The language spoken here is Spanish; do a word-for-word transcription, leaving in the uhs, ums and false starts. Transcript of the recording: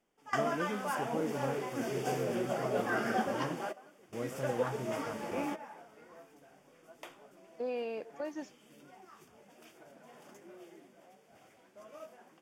No, no sé si se puede comer, por ejemplo, de un restaurante o es algo más de la casa. Eh, pues es